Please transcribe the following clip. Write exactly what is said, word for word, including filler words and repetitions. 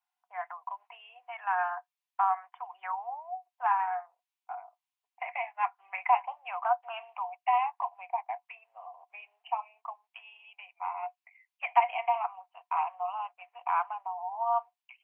thì là đổi công ty nên là um, chủ yếu là uh, sẽ phải gặp với cả rất nhiều các bên đối tác cộng với cả các team ở bên trong công ty để mà hiện tại thì em đang làm một dự án, nó là cái dự án mà nó